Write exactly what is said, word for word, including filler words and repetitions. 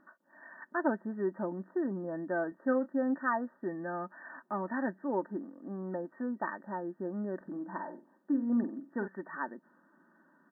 阿斗其实从去年的秋天开始呢，哦，他的作品，嗯，每次一打开一些音乐平台，第一名就是他的。